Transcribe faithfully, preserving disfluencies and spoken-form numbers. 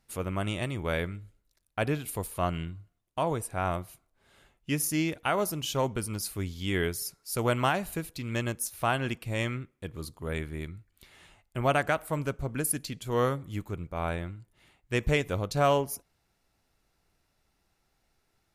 for the money anyway. I did it for fun. Always have. You see, I was in show business for years, so when my fifteen minutes finally came, it was gravy. And what I got from the publicity tour, you couldn't buy. They paid the hotels